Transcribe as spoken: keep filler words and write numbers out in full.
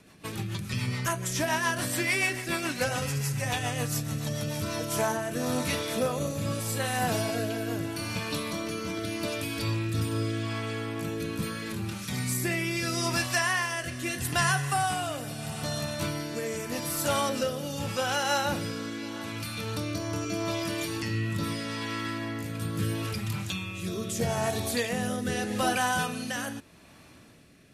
I try to see through love's disguise. I try to get closer. Say you'll be there to catch my fall when it's all over. You try to tell me, but I'm not.